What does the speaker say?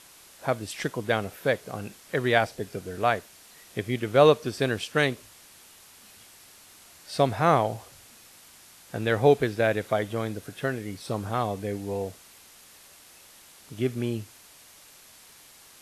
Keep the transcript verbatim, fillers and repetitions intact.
have this trickle-down effect on every aspect of their life. If you develop this inner strength somehow, and their hope is that if I join the fraternity, somehow they will give me